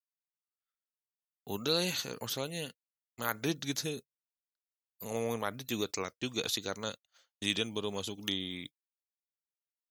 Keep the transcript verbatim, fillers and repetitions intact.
Udah ya, masalahnya Madrid gitu. Ngomongin Madrid juga telat juga sih, karena Zidane baru masuk di